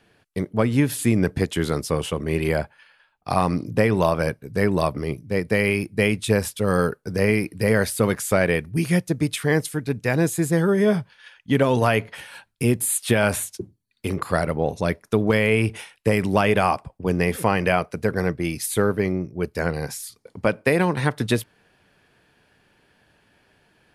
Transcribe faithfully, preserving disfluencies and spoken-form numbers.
And, well, you've seen the pictures on social media. Um, they love it. They love me. They they they just are. They they are so excited. We get to be transferred to Dennis's area. You know, like it's just incredible. Like the way they light up when they find out that they're going to be serving with Dennis. But they don't have to just